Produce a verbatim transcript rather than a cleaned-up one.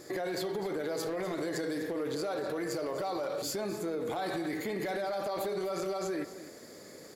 care se ocupă de această problemă, Direcția de Ecologizare, Poliția Locală, sunt haite de câini care arată altfel de la zi la zi.